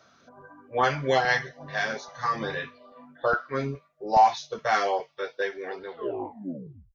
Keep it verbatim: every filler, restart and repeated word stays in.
One wag has commented, Kirkland lost the battle, but they won the war.